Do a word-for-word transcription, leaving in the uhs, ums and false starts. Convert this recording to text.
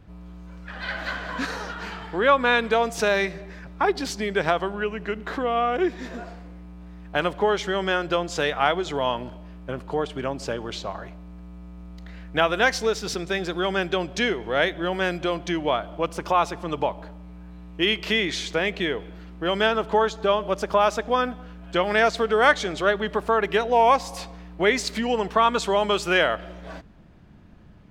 Real men don't say, I just need to have a really good cry. And of course, real men don't say, I was wrong. And of course, we don't say we're sorry. Now, the next list is some things that real men don't do, right? Real men don't do what? What's the classic from the book? Eat quiche, thank you. Real men, of course, don't, what's the classic one? Don't ask for directions, right? We prefer to get lost, waste fuel, and promise we're almost there.